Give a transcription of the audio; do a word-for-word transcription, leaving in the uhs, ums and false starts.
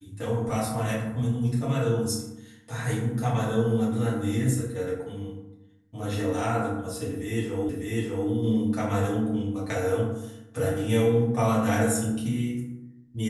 Então eu passo uma época comendo muito camarão, assim. Pá, e um camarão à milanesa, cara, com uma gelada, com uma cerveja, ou cerveja, ou um camarão com macarrão, pra mim é um paladar assim que